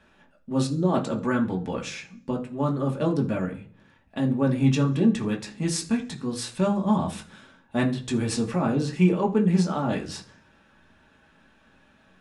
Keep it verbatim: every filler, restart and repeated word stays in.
was not a bramble bush, but one of elderberry, and when he jumped into it, his spectacles fell off, and to his surprise he opened his eyes.